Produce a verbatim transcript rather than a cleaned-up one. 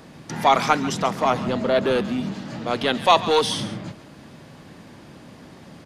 Farhan Mustafa yang berada di bahagian far post.